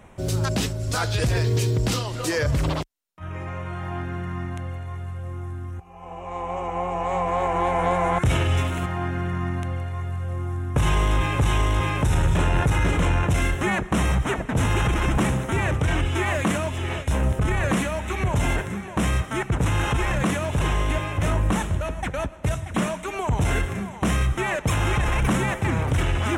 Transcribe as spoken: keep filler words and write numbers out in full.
Not your head. Yeah.